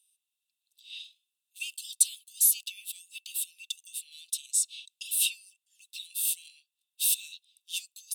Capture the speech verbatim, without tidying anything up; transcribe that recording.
We got am go see the river wey dey for middle of mountains. If you look am from far, you go